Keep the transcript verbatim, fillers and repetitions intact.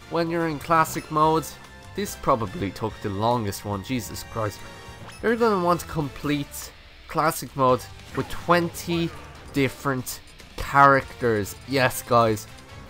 when you're in classic mode. This probably took the longest one, Jesus Christ. You're going to want to complete classic mode with twenty different characters. Yes guys,